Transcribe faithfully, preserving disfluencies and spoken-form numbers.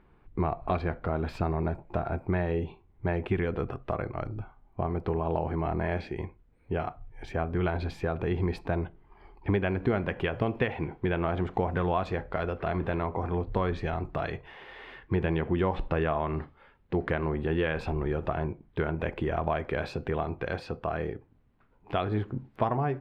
mä asiakkaille sanon, että, että me, ei, me ei kirjoiteta tarinoita, vaan me tullaan louhimaan ne esiin. Ja sieltä yleensä sieltä ihmisten, ja mitä ne työntekijät on tehnyt, miten ne on esimerkiksi kohdellut asiakkaita tai miten ne on kohdellut toisiaan tai miten joku johtaja on tukenut ja jeesannut jotain työntekijää vaikeassa tilanteessa. Tai täällä siis varmaan